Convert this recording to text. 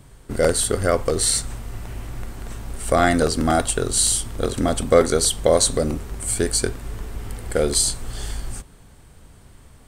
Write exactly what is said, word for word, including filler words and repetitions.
guys to help us find as much as as much bugs as possible and fix it, because